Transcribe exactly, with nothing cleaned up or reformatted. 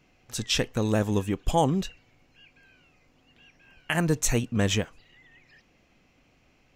to check the level of your pond, and a tape measure.